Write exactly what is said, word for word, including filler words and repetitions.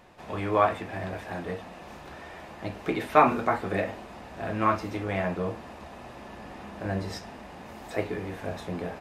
or your right if you're playing left-handed. And put your thumb at the back of it at a ninety degree angle, and then just take it with your first finger.